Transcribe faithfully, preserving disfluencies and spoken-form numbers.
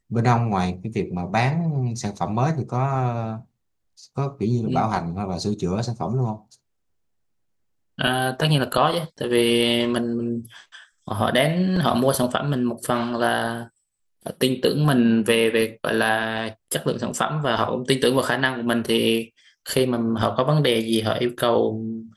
Bên ông ngoài cái việc mà bán sản phẩm mới thì có có kiểu như là bảo hành hoặc là sửa chữa sản phẩm luôn không? À, tất nhiên là có chứ, tại vì mình, mình họ đến họ mua sản phẩm mình, một phần là tin tưởng mình về về gọi là chất lượng sản phẩm, và họ cũng tin tưởng vào khả năng của mình, thì khi mà họ có vấn đề gì họ yêu cầu